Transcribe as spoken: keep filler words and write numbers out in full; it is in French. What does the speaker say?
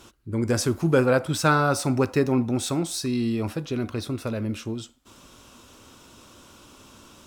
Donc d'un seul coup, bah, voilà, tout ça s'emboîtait dans le bon sens et en fait, j'ai l'impression de faire la même chose.